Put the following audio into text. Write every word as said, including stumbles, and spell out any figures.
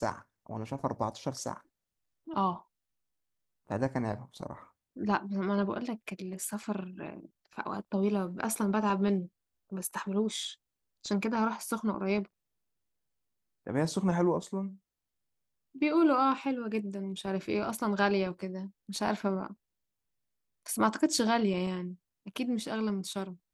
ساعة ولا مش عارف أربعتاشر ساعة. اه فده كان عيبها بصراحة. لا ما انا بقول لك السفر في اوقات طويله اصلا بتعب منه، ما بستحملوش، عشان كده هروح السخنه قريبه. طب هي السخنة حلوة أصلا؟ بيقولوا اه حلوه جدا، مش عارف ايه، اصلا غاليه وكده، مش عارفه بقى، بس ما اعتقدش غاليه يعني، اكيد مش اغلى من شرم.